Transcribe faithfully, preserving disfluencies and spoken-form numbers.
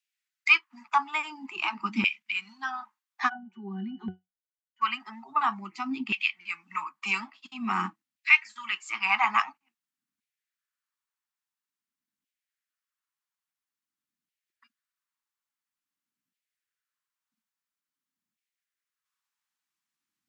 tip tâm linh thì em có thể đến uh, thăm chùa Linh Ứng. Chùa Linh Ứng cũng là một trong những cái địa điểm nổi tiếng khi mà khách du lịch sẽ ghé Đà Nẵng.